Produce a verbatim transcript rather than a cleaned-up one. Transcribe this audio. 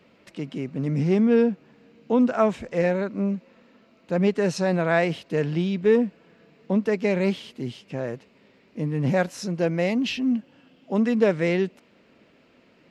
gegeben im Himmel und auf Erden, damit er sein Reich der Liebe und der Gerechtigkeit in den Herzen der Menschen und in der Welt